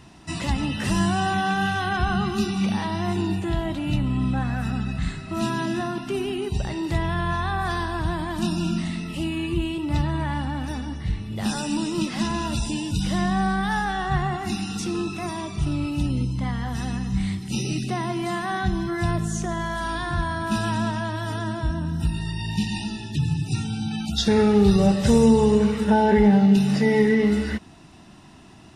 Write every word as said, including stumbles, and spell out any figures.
Suatu hari yang